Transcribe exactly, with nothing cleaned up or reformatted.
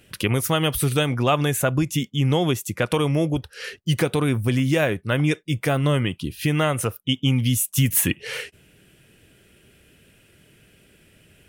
Мы с вами обсуждаем главные события и новости, которые могут и которые влияют на мир экономики, финансов и инвестиций.